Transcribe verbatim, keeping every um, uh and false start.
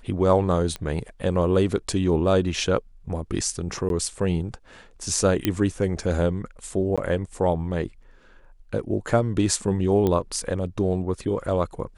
He well knows me, and I leave it to your ladyship, my best and truest friend, to say everything to him for and from me. It will come best from your lips, and adorned with your eloquence.